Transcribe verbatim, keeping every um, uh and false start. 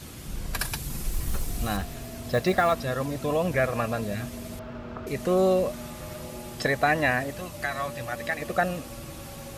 Nah, jadi kalau jarum itu longgar teman-teman ya, itu ceritanya itu kalau dimatikan itu kan